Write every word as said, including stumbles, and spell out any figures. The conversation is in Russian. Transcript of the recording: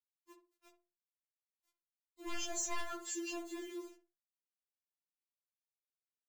Наша самая